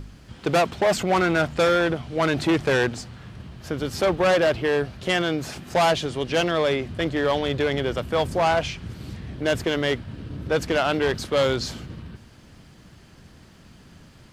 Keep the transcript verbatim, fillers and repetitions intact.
It's about plus one and a third, one and two thirds. Since it's so bright out here, Canon's flashes will generally think you're only doing it as a fill flash, and that's going to make, that's going to underexpose